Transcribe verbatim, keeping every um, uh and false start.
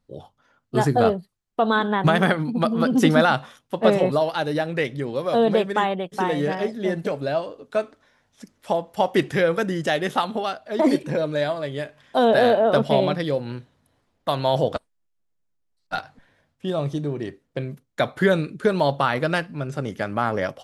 โอ้แล้วเออรู้สึกแบบประมาณนั้น ไม่ไม่ไม่ไม่จริงไหมล่ะเพราะ เออประถมเราอาจจะยังเด็กอยู่ก็แบเออบไม่เด็กไปไม่ได้เด็กไปคิดอะไรเยอะใช่เอ้ยเรียนจบแล้วก็พอพอปิดเทอมก็ดีใจได้วยซ้ำเพราะว่าเอ้ยปิดเทอมแล้วอะไรเงี้ยเออแต่เออเออโอเคแต่พอมัธยมตอนม .หก อะพี่ลองคิดดูดิเป็นกับเพื่อนเพื่อนมปลายก็น่ามันสนิทกันมากเลยอะ